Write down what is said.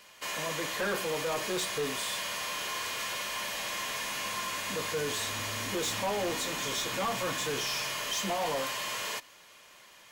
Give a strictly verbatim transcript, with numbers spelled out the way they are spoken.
I want to be careful about this piece, because this hole, since the circumference is smaller,